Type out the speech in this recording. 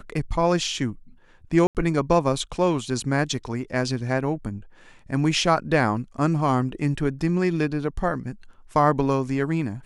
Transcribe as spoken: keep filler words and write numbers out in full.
a polished chute. The opening above us closed as magically as it had opened, and we shot down, unharmed, into a dimly lighted apartment far below the arena.